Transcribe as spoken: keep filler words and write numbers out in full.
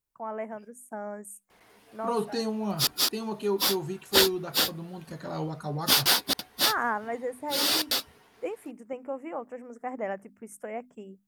com Alejandro Sanz. Nossa. Tem uma, tem uma que, eu, que eu vi que foi o da Copa do Mundo, que é aquela Waka Waka. Ah, mas esse aí... Enfim, tu tem que ouvir outras músicas dela, tipo Estou Aqui.